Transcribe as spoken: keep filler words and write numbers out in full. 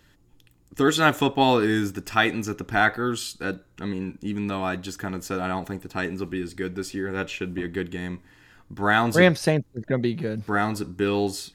Thursday Night Football is the Titans at the Packers. That I mean, even though I just kind of said I don't think the Titans will be as good this year, that should be a good game. Browns Rams Saints is going to be good. Browns at Bills.